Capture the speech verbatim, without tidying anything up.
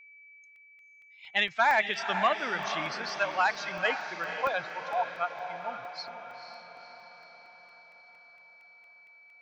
And in fact, it's the mother of Jesus that will actually make the request we'll talk about in a few moments.